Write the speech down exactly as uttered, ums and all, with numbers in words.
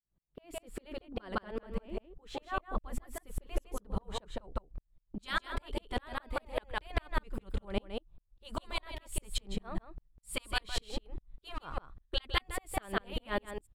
की सिफिलिटिक बालकांमध्ये उशिरा उपजत सिफिलिस उद्भवू शकतो, ज्यामध्ये इतरांमध्ये रक्तदाब विकृत होणे, हिगोमेनाकिसचे चिन्ह, सेबर्शीन किंवा क्लटनचे सांधे